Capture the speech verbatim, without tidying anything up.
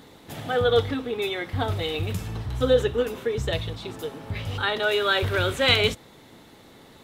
My little Koopy knew you were coming. So there's a gluten-free section. She's gluten-free. I know you like rosé.